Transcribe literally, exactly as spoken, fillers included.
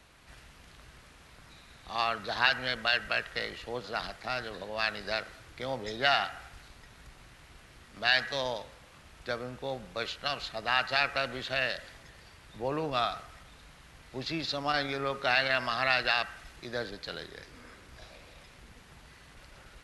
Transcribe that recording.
और जहाज में बैठ बैठ के सोच रहा था जो भगवान इधर क्यों भेजा। मैं तो जब इनको वैष्णव सदाचार का विषय बोलूँगा उसी समय ये लोग कहेंगे महाराज आप इधर से चले जाइए।